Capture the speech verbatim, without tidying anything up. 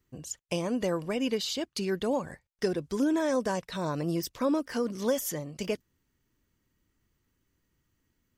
And they're ready to ship to your door. Go to Blue Nile dot com and use promo code LISTEN to get